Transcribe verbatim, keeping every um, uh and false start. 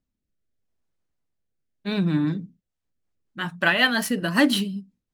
Uhum. Na praia, na cidade?